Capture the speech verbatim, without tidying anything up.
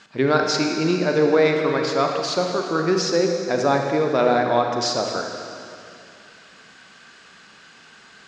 I do not see any other way for myself to suffer for his sake as I feel that I ought to suffer.